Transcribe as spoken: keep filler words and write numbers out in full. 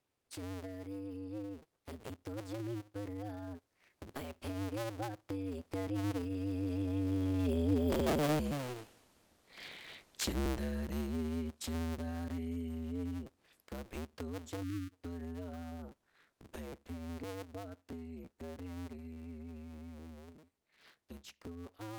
चंदा रे कभी तो जमी पर आ, बैठेंगे बातें करेंगे। चंदा रे चंदा रे कभी तो जमी पर आ, बैठेंगे बातें करेंगे। तुझको